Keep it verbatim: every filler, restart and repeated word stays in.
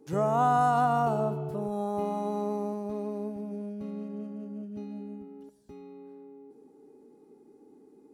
drop bombs.